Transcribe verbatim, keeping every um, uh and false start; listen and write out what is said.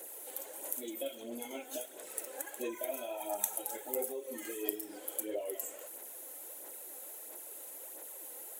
militar en una marcha dedicada al recuerdo de, de la O I S.